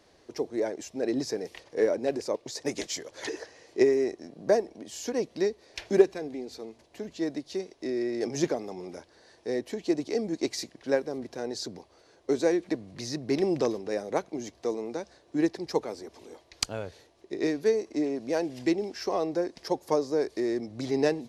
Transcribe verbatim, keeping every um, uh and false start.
Çok yani üstünden elli sene, e, neredeyse altmış sene geçiyor. E, ben sürekli üreten bir insanım. Türkiye'deki e, müzik anlamında. E, Türkiye'deki en büyük eksikliklerden bir tanesi bu. Özellikle bizi benim dalımda yani rock müzik dalında üretim çok az yapılıyor. Evet. E, ve e, yani benim şu anda çok fazla e, bilinen